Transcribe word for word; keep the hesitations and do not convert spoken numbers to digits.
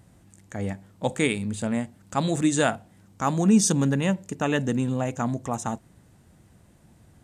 Kayak, oke, okay, misalnya kamu Friza, kamu nih sebenarnya kita lihat dari nilai kamu kelas satu.